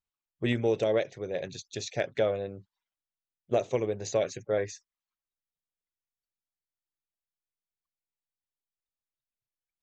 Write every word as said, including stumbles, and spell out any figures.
were you more direct with it and just just kept going and like following the sights of grace?